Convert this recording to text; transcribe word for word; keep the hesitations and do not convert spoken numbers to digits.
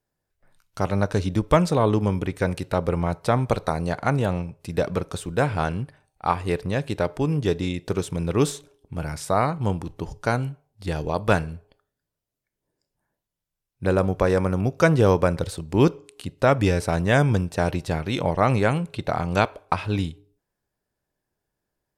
Karena kehidupan selalu memberikan kita bermacam pertanyaan yang tidak berkesudahan, akhirnya kita pun jadi terus-menerus merasa membutuhkan jawaban. Dalam upaya menemukan jawaban tersebut, kita biasanya mencari-cari orang yang kita anggap ahli.